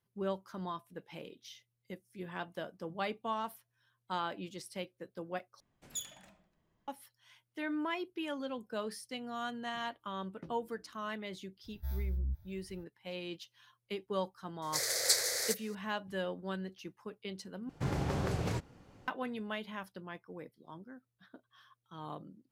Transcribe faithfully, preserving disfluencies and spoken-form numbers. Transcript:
will come off the page. If you have the, the wipe off, uh, you just take the, the wet off. There might be a little ghosting on that, um, but over time, as you keep reusing the page, it will come off. If you have the one that you put into the, that one you might have to microwave longer. um,